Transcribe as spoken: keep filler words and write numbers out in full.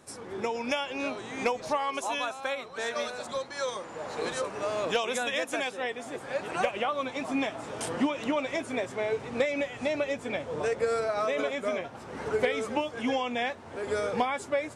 No nothing, Yo, no promises. All my faith, baby. What's this gonna be on? Yo, this is the internet, right? This is y'all on the internet. You you on the internet, man. Name the name the internet. Nigga, name the internet. Nigga. Facebook, you on that? Nigga. MySpace,